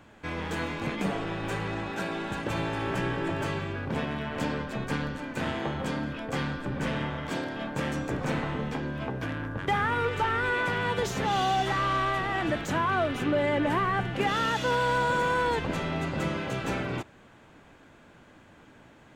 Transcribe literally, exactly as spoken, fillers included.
Down by the shoreline, the townsmen have gathered.